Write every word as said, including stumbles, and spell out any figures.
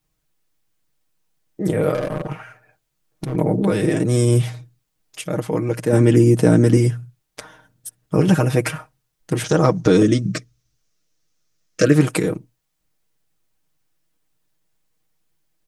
يا انا والله يعني مش عارف اقول لك تعمل ايه تعمل ايه. اقول لك على فكره، انت مش بتلعب ليج؟ انت ليفل كام؟